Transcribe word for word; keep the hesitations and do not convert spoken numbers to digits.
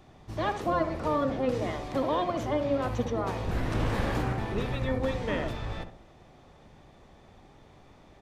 That's why we call him Hangman. He'll always hang you out to dry. Leaving your wingman.